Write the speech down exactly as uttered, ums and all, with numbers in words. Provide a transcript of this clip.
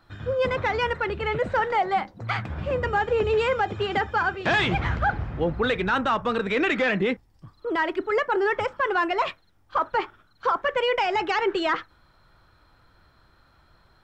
நீ என்ன கல்யாணம் பண்ணிக்கிறேன்னு சொன்னல, இந்த மாதிரி என்ன ஏமாத்திட்டியடா பாவி. உன் புள்ளைக்கு நான் தான் அப்பங்கிறதுக்கு என்னடி கேரண்டி? நாளைக்கு புள்ள பிறந்ததோ டெஸ்ட் பண்ணுவாங்கல்ல, அப்ப அப்ப தெரியும்டா எல்லாம் கேரண்டியா.